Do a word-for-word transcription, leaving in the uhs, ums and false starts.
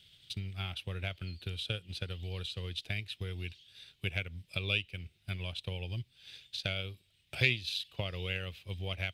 and asked what had happened to a certain set of water storage tanks where we'd we'd had a, a leak and, and lost all of them. So he's quite aware of, of what happened.